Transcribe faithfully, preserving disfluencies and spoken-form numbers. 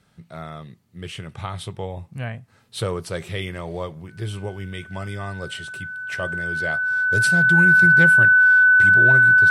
um, Mission Impossible. Right. So it's like, hey, you know what? We, this is what we make money on. Let's just keep chugging those out. Let's not do anything different. People want to get this.